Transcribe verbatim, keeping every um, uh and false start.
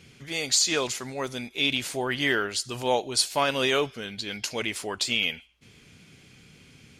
being sealed for more than eighty-four years, the vault was finally opened in twenty fourteen.